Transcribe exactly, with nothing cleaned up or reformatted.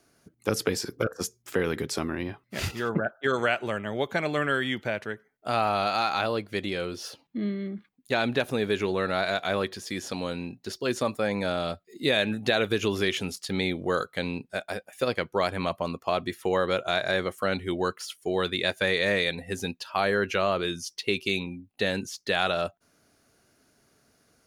That's basic. That's a fairly good summary. Yeah. yeah you're a rat, you're a rat learner. What kind of learner are you, Patrick? Uh, I, I like videos. Mm. Yeah, I'm definitely a visual learner. I, I like to see someone display something. Uh, yeah, and data visualizations to me work. And I, I feel like I brought him up on the pod before, but I, I have a friend who works for the F A A, and his entire job is taking dense data